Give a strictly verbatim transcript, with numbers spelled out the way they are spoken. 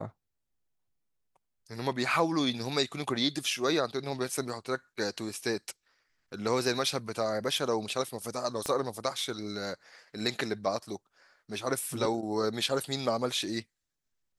ان هم بيحاولوا ان هم يكونوا كرييتيف شويه عن طريق ان هم بس بيحط لك تويستات، اللي هو زي المشهد بتاع يا باشا لو مش عارف ما فتح، لو صقر ما فتحش ال- اللينك اللي اتبعت له، مش عارف ب- لو مش عارف مين ما عملش ايه.